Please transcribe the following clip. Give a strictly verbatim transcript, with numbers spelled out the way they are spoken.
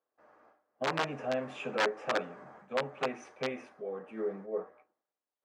How many times should I tell you, don't play spaceball during work.